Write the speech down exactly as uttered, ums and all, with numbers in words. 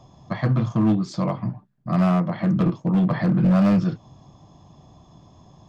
بحب الخروج الصراحة. أنا بحب الخروج، بحب إن أنا أنزل.